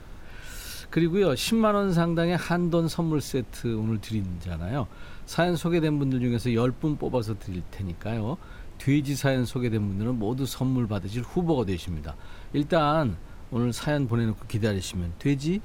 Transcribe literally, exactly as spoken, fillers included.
그리고요, 십만 원 상당의 한돈 선물 세트 오늘 드리잖아요. 사연 소개된 분들 중에서 열 분 뽑아서 드릴 테니까요. 돼지 사연 소개된 분들은 모두 선물 받으실 후보가 되십니다. 일단 오늘 사연 보내놓고 기다리시면 돼지